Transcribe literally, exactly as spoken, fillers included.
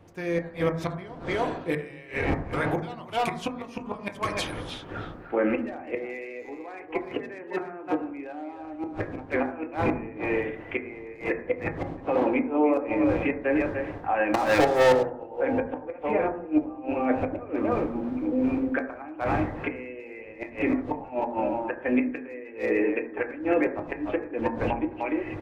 Este aniversario, tío, eh, recuérdanos, ¿qué son los Urban Sketchers? Pues mira, eh, Urban Sketchers es una comunidad internacional eh, que en Estados Unidos en recientes días, además por empezó un español, un catalán que encima como descendiente de extremeños, de pacientes, de Montpellier,